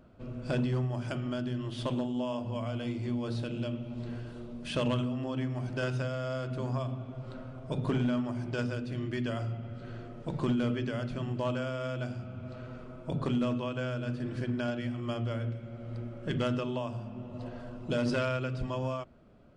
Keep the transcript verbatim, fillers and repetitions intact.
هدي محمد صلى الله عليه وسلم. شر الأمور محدثاتها وكل محدثة بدعة وكل بدعة ضلالة وكل ضلالة في النار. أما بعد، عباد الله، لا زالت مواعظ